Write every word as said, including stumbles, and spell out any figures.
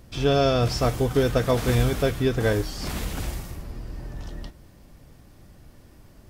Já sacou que eu ia tacar o canhão e tá aqui atrás.